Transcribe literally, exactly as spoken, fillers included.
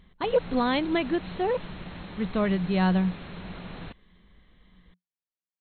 "Are you blind, my good sir?" retorted the other.